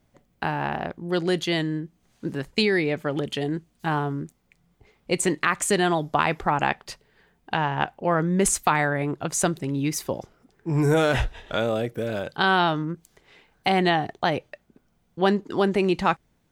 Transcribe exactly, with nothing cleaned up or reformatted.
uh, religion, the theory of religion, um, it's an accidental byproduct uh, or a misfiring of something useful. I like that. Um, and uh, like one one thing you talk